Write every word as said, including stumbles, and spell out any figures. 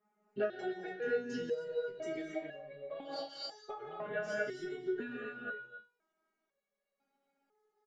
La tempête d'Ida est également nommée par l'Université libre de Berlin.